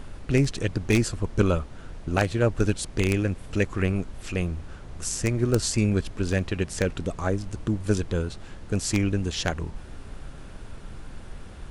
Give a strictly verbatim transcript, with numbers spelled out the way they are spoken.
Placed at the base of a pillar, lighted up with its pale and flickering flame, the singular scene which presented itself to the eyes of the two visitors concealed in the shadow.